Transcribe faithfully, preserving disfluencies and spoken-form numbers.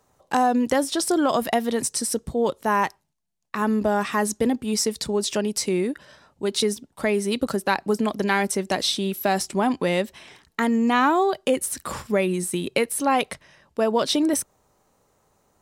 Um, there's just a lot of evidence to support that Amber has been abusive towards Johnny too, which is crazy because that was not the narrative that she first went with. And now it's crazy. It's like we're watching this